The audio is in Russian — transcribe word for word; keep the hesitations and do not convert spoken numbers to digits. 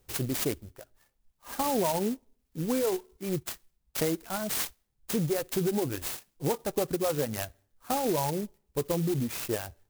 собеседника. How long will it take us to get to the movies? Вот такое предложение. How long, потом будущее,